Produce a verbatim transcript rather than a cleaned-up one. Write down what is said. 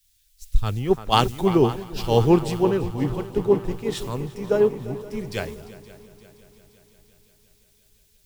স্থানীয় পার্কগুলো শহর জীবনের হৈহট্টগোল থেকে শান্তিদায়ক মুক্তির জায়গা।